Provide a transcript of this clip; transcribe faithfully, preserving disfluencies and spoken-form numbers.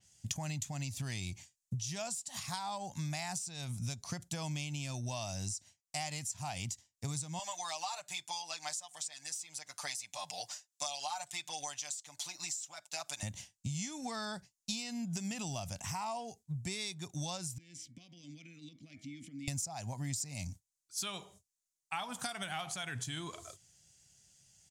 twenty twenty-three, just how massive the crypto mania was at its height. It was a moment where a lot of people, like myself, were saying, this seems like a crazy bubble, but a lot of people were just completely swept up in it. You were in the middle of it. How big was this bubble, and what did it look like to you from the inside? What were you seeing? So I was kind of an outsider too.